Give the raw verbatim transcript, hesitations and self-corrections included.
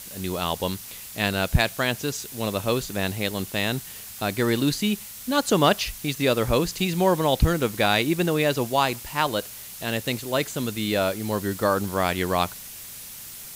a new album. And uh, Pat Francis, one of the hosts, Van Halen fan. Uh, Gary Lucy, not so much. He's the other host. He's more of an alternative guy, even though he has a wide palette, and I think like some of the uh, more of your garden variety of rock.